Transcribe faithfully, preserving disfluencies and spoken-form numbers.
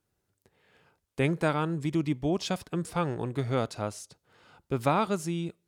Denk daran, wie du die Botschaft empfangen und gehört hast. Bewahre sie